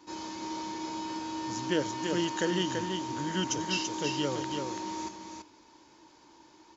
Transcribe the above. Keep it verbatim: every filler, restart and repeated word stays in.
сбер твои коллеги глючат, что делать